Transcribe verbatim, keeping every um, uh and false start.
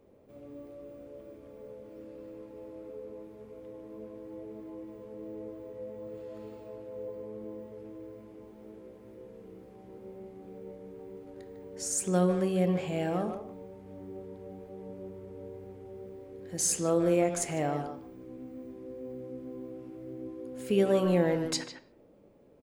Slowly inhale and slowly exhale, feeling your entire